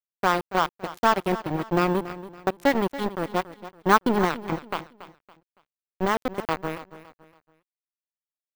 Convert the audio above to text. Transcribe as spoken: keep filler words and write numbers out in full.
So I thought the shot against him was no meat, but certainly came to a depth, knocking him out and fell. Magic the Gathering